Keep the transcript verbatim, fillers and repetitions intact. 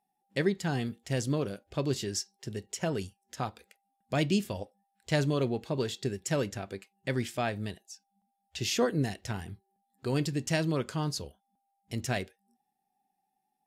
every time Tasmota publishes to the Tele topic. By default, Tasmota will publish to the Tele topic every five minutes. To shorten that time, go into the Tasmota console and type